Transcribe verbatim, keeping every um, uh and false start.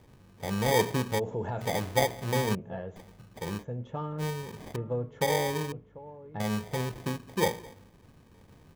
and many people who have the exact name as Jason Chan, Silver Choi, and Heng Si Kiat.